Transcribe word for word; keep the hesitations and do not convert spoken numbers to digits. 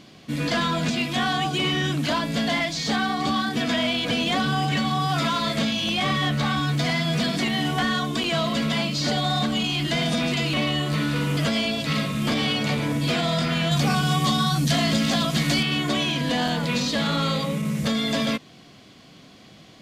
Don't you know you've got the best show on the radio? You're on the air from ten till two, and we always make sure we listen to you. Nick, Nick, you're real pro on the top scene. We love your show.